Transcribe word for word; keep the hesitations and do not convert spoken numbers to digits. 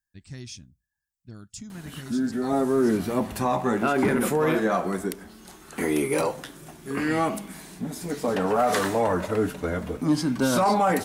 Medication. There are two medications. Screwdriver is up top. Right. I'll get it for you. Out with it. Here you go. Here you go. This looks like a rather large hose clamp, but yes, it does. Some might